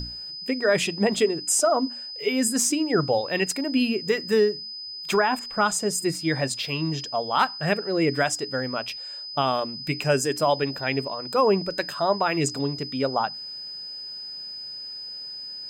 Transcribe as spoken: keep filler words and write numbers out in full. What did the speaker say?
Figure I should mention it some is the Senior Bowl. And it's going to be the, the draft process this year has changed a lot. I haven't really addressed it very much um, because it's all been kind of ongoing, but the combine is going to be a lot.